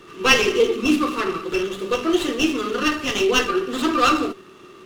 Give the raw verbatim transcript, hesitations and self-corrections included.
Vale, el mismo fármaco, pero nuestro cuerpo no es el mismo, no reacciona igual, pero nos ha probado